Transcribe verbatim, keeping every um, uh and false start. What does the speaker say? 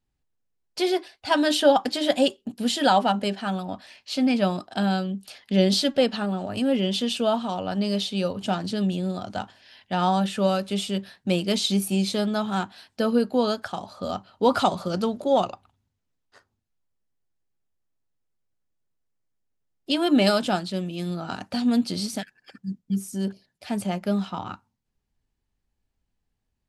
就是他们说，就是哎，不是老板背叛了我，是那种嗯，人事背叛了我，因为人事说好了那个是有转正名额的，然后说就是每个实习生的话都会过个考核，我考核都过了，因为没有转正名额啊，他们只是想让公司看起来更好啊。